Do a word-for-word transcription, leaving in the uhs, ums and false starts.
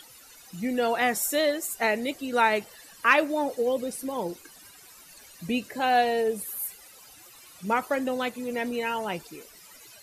you know, as sis, at Nikki, like, I want all the smoke because my friend don't like you and that means I don't like you.